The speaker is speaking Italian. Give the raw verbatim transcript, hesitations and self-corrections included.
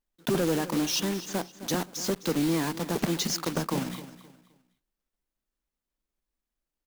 Cultura della conoscenza già sottolineata da Francesco Bacone.